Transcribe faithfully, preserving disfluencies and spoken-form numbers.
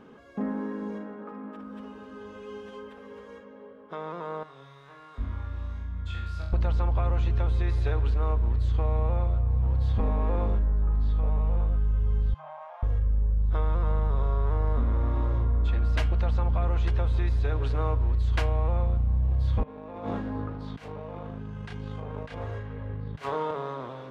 ותר სამყაროში თავსის ზეგრძნობ უცხო უცხო უცხო ჩემ საკუთარ სამყაროში თავსის ზეგრძნობ უცხო უცხო